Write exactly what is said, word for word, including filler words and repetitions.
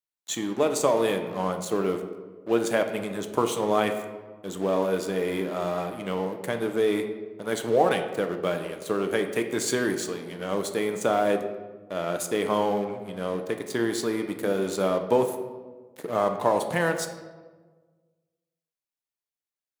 to let us all in on sort of what is happening in his personal life, as well as a, uh, you know, kind of a, a nice warning to everybody and sort of, hey, take this seriously, you know, stay inside, uh, stay home, you know, take it seriously because uh, both um, Carl's parents